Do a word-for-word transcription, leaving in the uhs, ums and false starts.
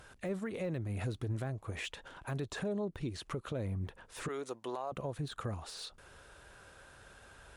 Every enemy has been vanquished, and eternal peace proclaimed through the blood of his cross.